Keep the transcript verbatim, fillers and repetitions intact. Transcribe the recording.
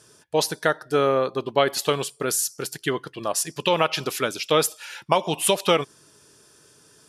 после как да, да добавите стойност през, през такива като нас и по този начин да влезеш. Тоест, малко от софтуер